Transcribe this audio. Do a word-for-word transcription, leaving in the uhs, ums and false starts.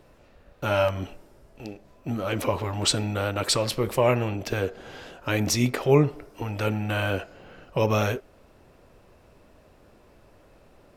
Ähm, einfach, wir müssen äh, nach Salzburg fahren und äh, einen Sieg holen. Und dann, äh, aber